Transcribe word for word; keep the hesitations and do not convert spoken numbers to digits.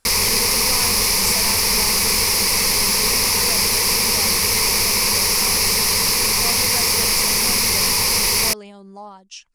Corleone Lodge.